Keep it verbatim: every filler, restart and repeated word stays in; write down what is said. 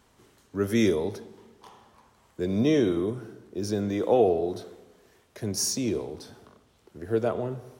revealed. The new is in the old concealed. Have you heard that one?